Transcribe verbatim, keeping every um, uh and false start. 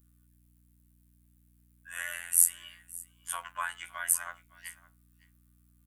É, sim, só pro pai de vai, sabe?